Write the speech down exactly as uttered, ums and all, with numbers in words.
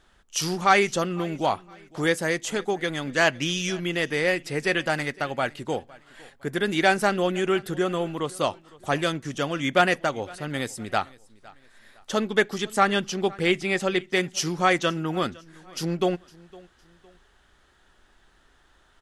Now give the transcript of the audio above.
주하이 전 룽과 그 회사의 최고 경영자 리 유민에 대해 제재를 단행했다고 밝히고 그들은 이란산 원유를 들여놓음으로써 관련 규정을 위반했다고 설명했습니다. 천구백구십사 년 중국 베이징에 설립된 주하이 전 룽은 중동